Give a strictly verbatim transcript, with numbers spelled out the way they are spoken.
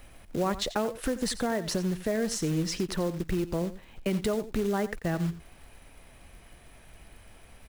"Watch out for the scribes and the Pharisees," he told the people, "and don't be like them."